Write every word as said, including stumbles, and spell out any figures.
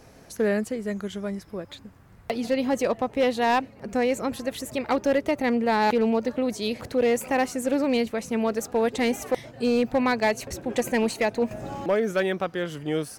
Tolerancję i zaangażowanie społeczne. Jeżeli chodzi o papieża, to jest on przede wszystkim autorytetem dla wielu młodych ludzi, który stara się zrozumieć właśnie młode społeczeństwo i pomagać współczesnemu światu. Moim zdaniem papież wniósł